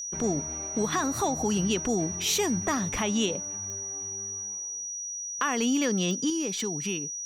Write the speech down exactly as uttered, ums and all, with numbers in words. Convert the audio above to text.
部武汉后湖营业部盛大开业。二零一六年一月十五日，